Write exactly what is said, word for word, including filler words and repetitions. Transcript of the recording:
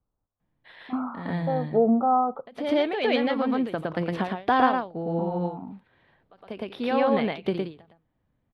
아, 근데 아, 뭔가 그- 재미도 있는 부분도 있어. 막 잘 따라오고 어, 막 되게 귀여운 애기들이 있다.